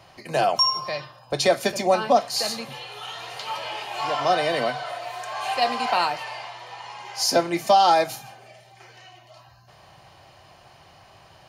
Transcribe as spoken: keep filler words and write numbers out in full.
No. Okay. But you have fifty-one bucks. seventy. You got money anyway. seventy-five. seventy-five.